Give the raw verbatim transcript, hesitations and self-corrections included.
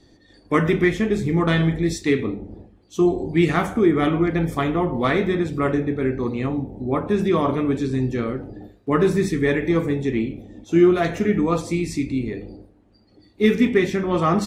but the patient is hemodynamically stable. So we have to evaluate and find out why there is blood in the peritoneum, what is the organ which is injured, what is the severity of injury. So you will actually do a C C T here. If the patient was unstable,